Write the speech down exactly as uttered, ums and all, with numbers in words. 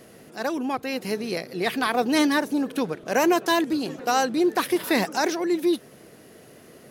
راهو المعطيات هذه اللي احنا عرضناها نهار اثنين أكتوبر رانا طالبين طالبين تحقيق فيها. ارجعوا للفيديو.